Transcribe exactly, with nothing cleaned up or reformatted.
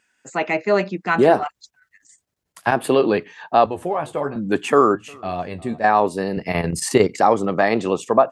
It's like, I feel like you've gone yeah. through a lot of service. Absolutely. Uh, before I started the church uh, in two thousand six, I was an evangelist for about